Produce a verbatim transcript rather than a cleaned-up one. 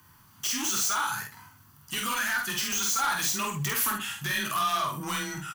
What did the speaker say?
choose a side. You're going to have to choose a side. It's no different than uh, when